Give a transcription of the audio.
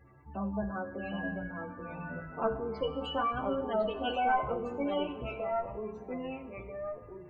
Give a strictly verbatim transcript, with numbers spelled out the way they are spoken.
हम बनाते हैं बनाते हैं और पीछे जो शाम है उसमें